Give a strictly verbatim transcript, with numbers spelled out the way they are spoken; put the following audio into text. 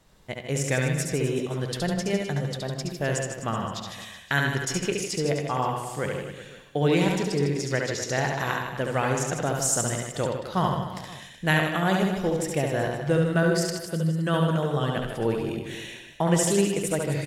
is going to be on the twentieth and the twenty-first of March, and the tickets to it are free. All you have to do is register at the rise above summit dot com. Now, I have pulled together the most phenomenal lineup for you. Honestly, it's like a